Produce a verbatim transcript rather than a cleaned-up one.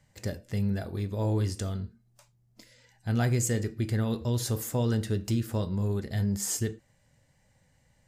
thing that we've always done. And like I said, we can also fall into a default mode and slip